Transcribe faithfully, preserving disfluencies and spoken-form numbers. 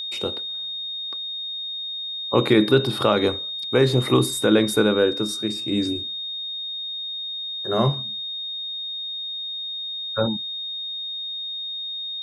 Stadt. Okay, dritte Frage. Welcher Fluss ist der längste der Welt? Das ist richtig easy. Genau. Ähm,